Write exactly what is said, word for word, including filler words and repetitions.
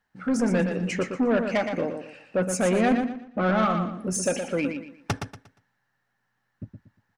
imprisonment in Tripura capital, but Syed Bahram was set free.